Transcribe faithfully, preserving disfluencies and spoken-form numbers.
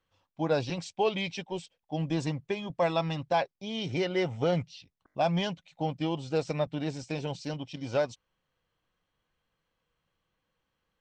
por agentes políticos com desempenho parlamentar irrelevante. Lamento que conteúdos dessa natureza estejam sendo utilizados